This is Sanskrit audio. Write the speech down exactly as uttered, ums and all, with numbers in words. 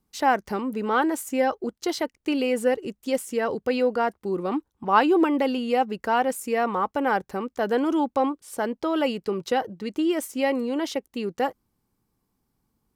प्रवेशार्थं विमानस्य उच्चशक्तिलेज़र् इत्यस्य उपयोगात् पूर्वं वायुमण्डलीय विकारस्य मापनार्थं तदनुरूपं सन्तोलयितुं च द्वितीयस्य न्यूनशक्तियुत